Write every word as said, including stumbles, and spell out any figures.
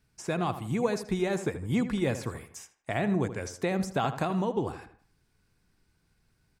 Send off U S P S and U P S rates. And with the Stamps dot com mobile app.